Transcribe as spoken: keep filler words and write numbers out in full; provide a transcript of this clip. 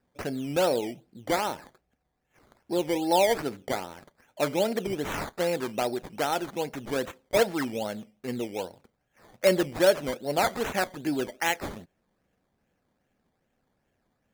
to know God. Well, the laws of God are going to be the standard by which God is going to judge everyone in the world. And the judgment will not just have to do with action,